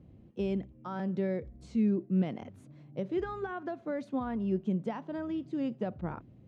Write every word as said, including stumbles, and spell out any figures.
in under two minutes. If you don't love the first one, you can definitely tweak the prompt.